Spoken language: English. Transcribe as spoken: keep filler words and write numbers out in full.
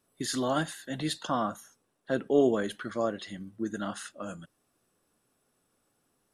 His life and his path had always provided him with enough omen.